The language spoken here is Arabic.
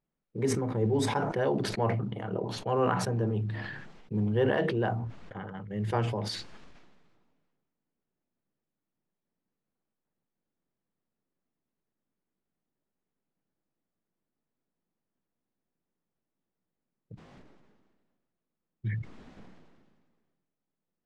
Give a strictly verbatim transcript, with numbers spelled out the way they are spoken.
جسمك هيبوظ حتى لو بتتمرن، يعني لو بتتمرن احسن تمرين من غير اكل لا، ما ما ينفعش خالص.